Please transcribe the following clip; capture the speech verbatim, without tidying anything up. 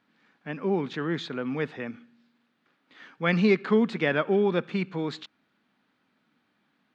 and all Jerusalem with him. When he had called together all the peoples